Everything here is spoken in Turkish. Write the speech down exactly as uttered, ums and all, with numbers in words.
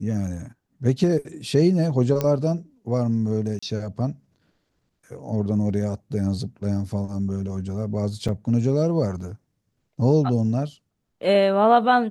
Yani peki şey ne hocalardan var mı böyle şey yapan e, oradan oraya atlayan zıplayan falan böyle hocalar bazı çapkın hocalar vardı. Ne oldu onlar? E, valla ben